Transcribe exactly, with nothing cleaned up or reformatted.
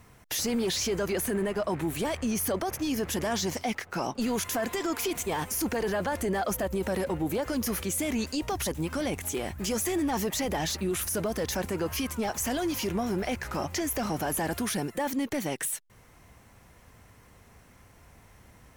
Przymierz się do wiosennego obuwia i sobotniej wyprzedaży w Ekko. Już czwartego kwietnia super rabaty na ostatnie pary obuwia, końcówki serii i poprzednie kolekcje. Wiosenna wyprzedaż już w sobotę czwartego kwietnia w salonie firmowym Ekko, Częstochowa za ratuszem, dawny Peweks.